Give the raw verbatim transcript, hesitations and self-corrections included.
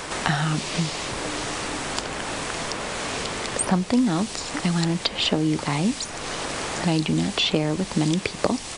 Um, something else I wanted to show you guys that I do not share with many people